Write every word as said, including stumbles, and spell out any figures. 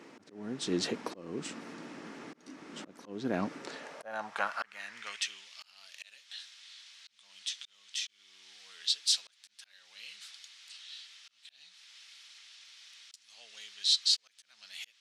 Afterwards is hit close. So I close it out. Then I'm going to, again, go to uh, edit. I'm going to go to, where is it? Select entire wave. Okay. The whole wave is selected. I'm going to hit